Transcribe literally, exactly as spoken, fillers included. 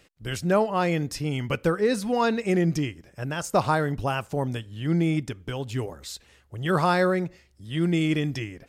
There's no I in team, but there is one in Indeed, and that's the hiring platform that you need to build yours. When you're hiring, you need Indeed.